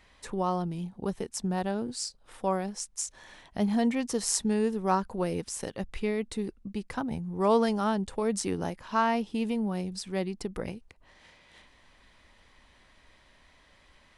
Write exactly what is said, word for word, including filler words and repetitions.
Tuolumne, with its meadows, forests, and hundreds of smooth rock waves that appeared to be coming, rolling on towards you like high, heaving waves ready to break.